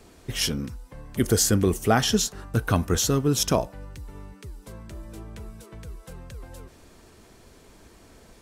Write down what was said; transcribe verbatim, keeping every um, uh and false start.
If the symbol flashes, the compressor will stop.